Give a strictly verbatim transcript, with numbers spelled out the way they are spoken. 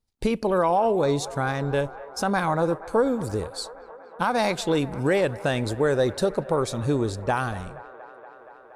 People are always trying to somehow or another prove this. I've actually read things where they took a person who was dying